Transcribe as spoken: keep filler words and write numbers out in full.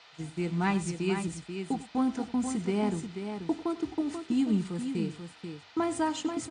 dizer mais vezes o quanto eu considero, o quanto confio em você, mas acho que